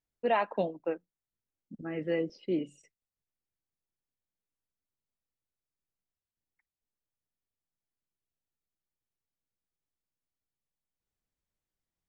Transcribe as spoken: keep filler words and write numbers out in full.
Furar a conta, mas é difícil.